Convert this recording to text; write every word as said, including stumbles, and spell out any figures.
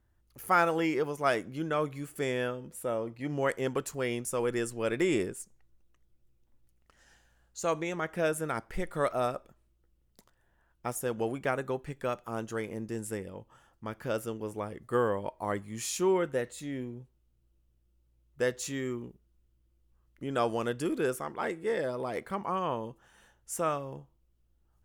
finally, it was like, you know, you film, so you more in between, so it is what it is. So me and my cousin, I pick her up. I said, well, we got to go pick up Andre and Denzel. My cousin was like, girl, are you sure that you, that you, you know, want to do this? I'm like, yeah, like, come on. So